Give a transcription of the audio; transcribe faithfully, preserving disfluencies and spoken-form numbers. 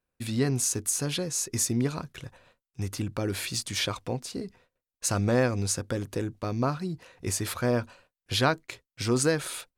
vienne cette sagesse et ces miracles? N'est-il pas le fils du charpentier? Sa mère ne s'appelle-t-elle pas Marie, et ses frères Jacques, Joseph,